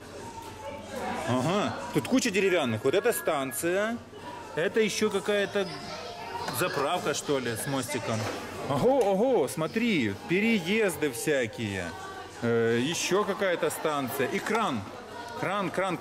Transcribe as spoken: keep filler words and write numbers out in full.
Ага, тут куча деревянных. Вот эта станция. Это еще какая-то заправка, что ли, с мостиком. Ого, ого, смотри, переезды всякие. Э, еще какая-то станция. И кран. Кран, кран.